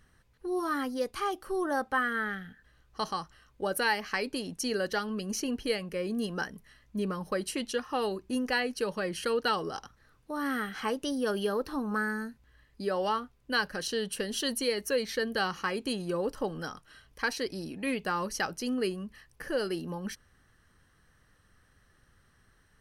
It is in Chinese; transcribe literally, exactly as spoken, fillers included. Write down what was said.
哇，也太酷了吧！哈哈，我在海底寄了张明信片给你们，你们回去之后应该就会收到了。哇，海底有油桶吗？有啊，那可是全世界最深的海底油桶呢。它是以绿岛小精灵克里蒙